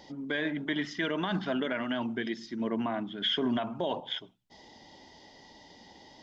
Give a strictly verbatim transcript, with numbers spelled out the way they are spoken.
Beh, il bellissimo romanzo allora non è un bellissimo romanzo, è solo un abbozzo.